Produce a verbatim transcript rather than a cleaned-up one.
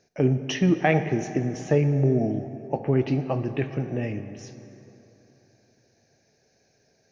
owned two anchors in the same mall operating under different names.